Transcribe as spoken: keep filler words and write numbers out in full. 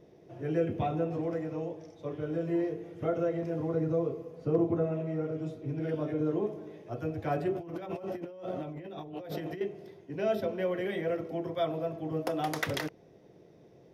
ಎಲ್ಲೆಲ್ಲಿ ಪಾಂಜನ್ ರೋಡ್ ಆಗಿದ್ದವು, ಸ್ವಲ್ಪ ಎಲ್ಲೆಲ್ಲಿ ಫ್ಲಡ್ದಾಗ ಏನೇನು ರೋಡ್ ಆಗಿದ್ದವು ಸರ್ ಕೂಡ ನನಗೆ ಎರಡು ದಿವಸ ಹಿಂದ್ಗಡೆ ಮಾತಾಡಿದರು. ಅತ್ಯಂತ ಕಾಳಜಿಪೂರ್ವಕ ಮತ್ತು ಇನ್ನು ನಮ್ಗೇನು ಅವಕಾಶ ಐತಿ ಇನ್ನು ಶಮನೆ ಒಡೆಗೆ ಎರಡು ಕೋಟಿ ರೂಪಾಯಿ ಅನುದಾನ ಕೊಡುವಂತ ನಾನು